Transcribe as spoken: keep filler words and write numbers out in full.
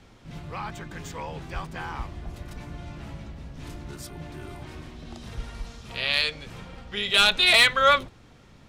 Roger, Control. Delta out. This'll do. And we got the Hammer of